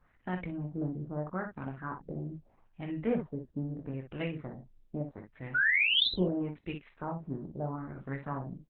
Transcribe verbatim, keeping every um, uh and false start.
Something is maybe hard work on a hot day, and this is going to be a blazer. Yes, it says. Pulling its big sculpting lower of her own.